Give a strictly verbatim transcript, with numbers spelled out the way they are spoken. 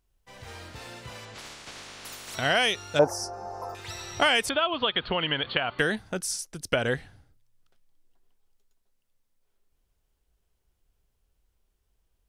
All right. That's all right. So that was like a twenty minute chapter. That's that's better.